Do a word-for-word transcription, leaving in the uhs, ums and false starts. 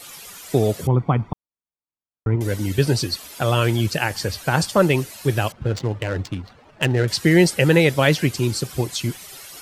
or qualified revenue businesses, allowing you to access fast funding without personal guarantees. And their experienced M and A advisory team supports you